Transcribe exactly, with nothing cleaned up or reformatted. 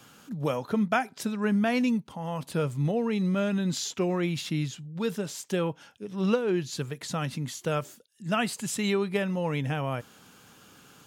Welcome back to the remaining part of Maureen Murnan's story. She's with us still. Loads of exciting stuff. Nice to see you again, Maureen. How are you?